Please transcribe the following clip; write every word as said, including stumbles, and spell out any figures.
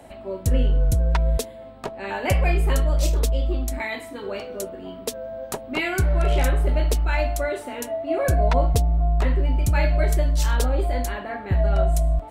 gold ring. Uh, like for example, itong eighteen carats na white gold ring. Meron po siyang seventy-five percent pure gold and twenty-five percent alloys and other metals.